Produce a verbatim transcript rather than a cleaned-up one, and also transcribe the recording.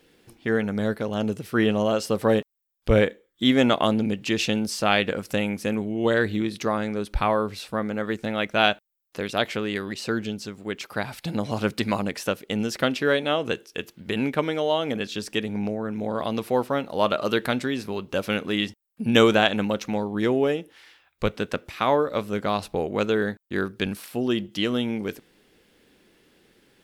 here in America, land of the free and all that stuff, right? But even on the magician side of things and where he was drawing those powers from and everything like that, there's actually a resurgence of witchcraft and a lot of demonic stuff in this country right now that it's been coming along, and it's just getting more and more on the forefront. A lot of other countries will definitely know that in a much more real way, but that the power of the gospel, whether you've been fully dealing with